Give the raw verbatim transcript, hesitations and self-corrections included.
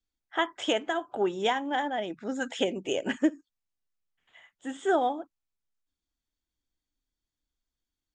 它甜到鬼一样啊，那里不是甜点。只是哦